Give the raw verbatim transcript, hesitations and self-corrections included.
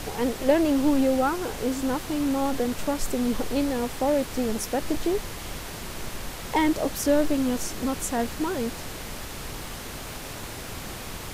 And learning who you are is nothing more than trusting your inner authority and strategy and observing your not-self mind.